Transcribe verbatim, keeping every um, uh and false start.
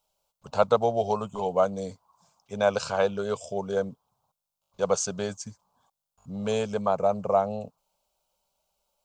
Bothata bo boholo ke hobane e na le kgaello e kgolo ya, ya basebetsi, mme le marangrang